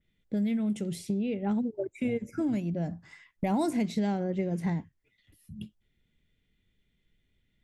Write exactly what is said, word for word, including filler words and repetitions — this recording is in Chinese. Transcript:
的那种酒席，然后我去蹭了一顿，然后才吃到的这个菜。